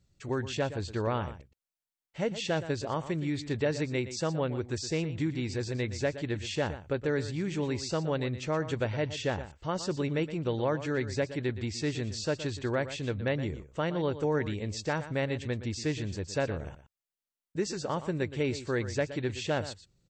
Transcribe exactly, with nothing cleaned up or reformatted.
word chef is derived. Head chef is often used to designate someone with the same duties as an executive chef, but there is usually someone in charge of a head chef, possibly making the larger executive decisions such as direction of menu, final authority in staff management decisions, et cetera. This is often the case for executive chefs,